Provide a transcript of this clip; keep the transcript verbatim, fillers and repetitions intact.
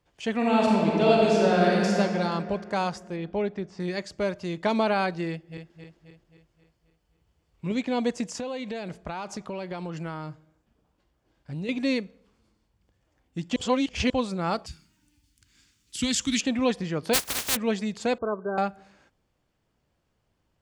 Všechno nás mluví televize, Instagram, podcasty, politici, experti, kamarádi. Mluví k nám věci celý den, v práci kolega možná. A někdy je těžké poznat, co je skutečně důležité, že jo? Co je důležité, co je pravda.